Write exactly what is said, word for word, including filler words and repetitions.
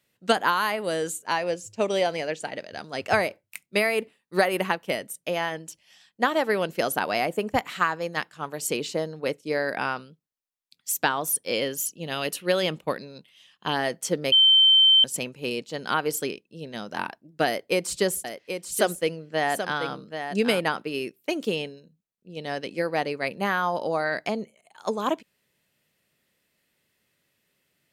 But I was I was totally on the other side of it. I'm like, all right, married, ready to have kids. And not everyone feels that way. I think that having that conversation with your um, spouse is, you know, it's really important uh, to make the same page. And obviously, you know that. But it's just it's just something that something um, that you may um, not be thinking, you know, that you're ready right now. Or and a lot of people